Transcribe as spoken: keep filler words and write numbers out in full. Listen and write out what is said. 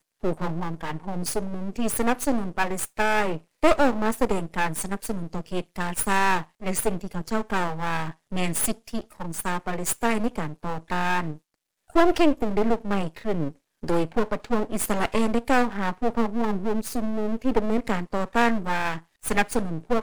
ผู้ของห่วงการโฮมซุมนุมที่สนับสนุนปาเลสไตน์ได้ออกมาแสดงการสนับสนุนตัวเขตกาซาและสิ่งที่เขาเจ้ากล่าวว่าแม่นสิทธิของชาวปาเลสไตน์ในการต่อต้านความแข็งตึงได้ลุกใหม่ขึ้นโดยพวกประท้วงอิสราเอลได้กล่าวหาผู้เข้าร่วมโฮมซุมนุมที่ดำเนินการต่อต้านว่าสนับสนุนพวก